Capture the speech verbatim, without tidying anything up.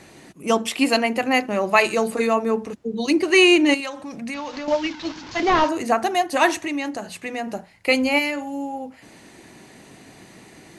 Ele pesquisa na internet, não é? Ele vai, ele foi ao meu perfil do LinkedIn, ele com- deu, deu ali tudo detalhado. Exatamente. Olha, experimenta, experimenta. Quem é o